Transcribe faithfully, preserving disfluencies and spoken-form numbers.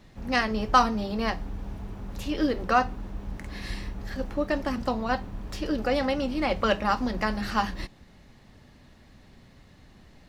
งานนี้ตอนนี้เนี่ยที่อื่นก็คือพูดกันตามตรงว่าที่อื่นก็ยังไม่มีที่ไหนเปิดรับเหมือนกันนะคะ